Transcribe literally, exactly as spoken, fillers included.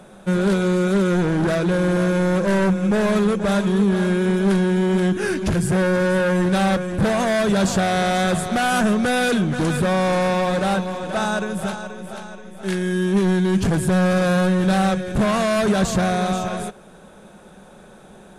یل ام البنین که زینب پایش از محمل گذارد بر زمین که زینب پایش از